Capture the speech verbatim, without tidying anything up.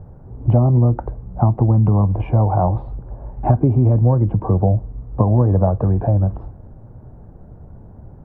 John looked out the window of the show house, happy he had mortgage approval, but worried about the repayments.